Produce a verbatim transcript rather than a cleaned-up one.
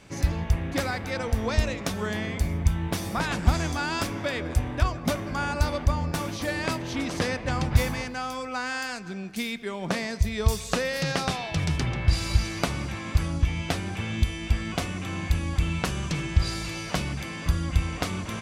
Till I get a wedding ring. My honey, my baby, don't put my love upon no shelf. She said, don't give me no lines and keep your hands to yourself.